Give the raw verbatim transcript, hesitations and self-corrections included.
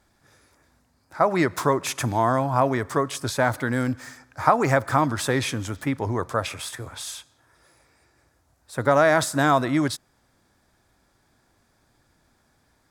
How we approach tomorrow, how we approach this afternoon, how we have conversations with people who are precious to us. So God, I ask now that you would